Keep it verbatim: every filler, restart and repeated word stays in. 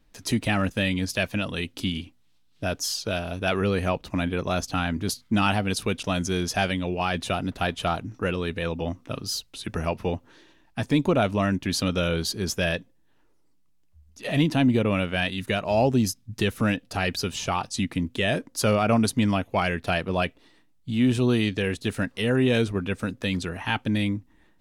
the two camera thing is definitely key. That's uh, that really helped when I did it last time. Just not having to switch lenses, having a wide shot and a tight shot readily available. That was super helpful. I think what I've learned through some of those is that anytime you go to an event, you've got all these different types of shots you can get. So I don't just mean like wide or tight, but like usually there's different areas where different things are happening.